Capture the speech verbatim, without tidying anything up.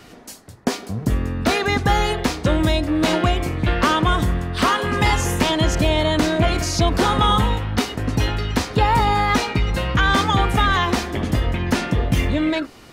Baby, babe, don't make me wait. I'm a hot mess and it's getting late, so come on. Yeah, I'm on fire. You make